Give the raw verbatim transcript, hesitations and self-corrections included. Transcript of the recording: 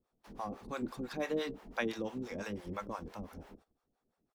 อ๋อ คน คนไข้ได้ไปล้ม หรืออะไรอย่างงี้มาก่อนหรือเปล่าครับ?